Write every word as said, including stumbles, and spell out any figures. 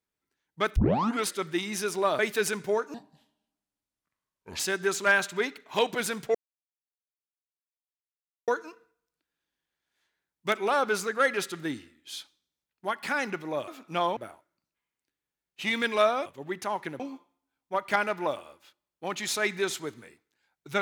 But the rudest of these is love. Faith is important. I said this last week. Hope is important. But love is the greatest of these. What kind of love? No. About human love? Are we talking about? What kind of love? Won't you say this with me?